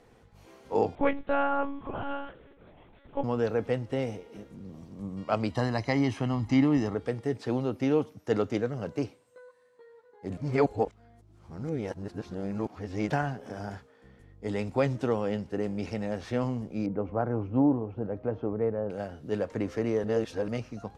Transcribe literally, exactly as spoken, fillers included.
O cuenta... Como de repente, a mitad de la calle suena un tiro y de repente el segundo tiro te lo tiraron a ti. El tío, bueno, y el encuentro entre mi generación y los barrios duros de la clase obrera de la, de la periferia de México.